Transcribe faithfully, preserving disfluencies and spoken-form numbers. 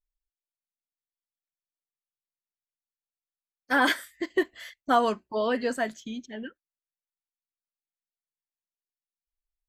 Ah, sabor pollo, salchicha, ¿no?